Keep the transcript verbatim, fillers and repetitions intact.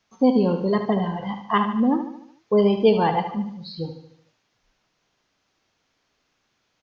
posterior de la palabra arma puede llevar a confusión.